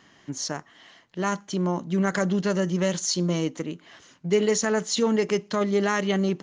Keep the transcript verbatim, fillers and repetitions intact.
l'attimo di una caduta da diversi metri, dell'esalazione che toglie l'aria nei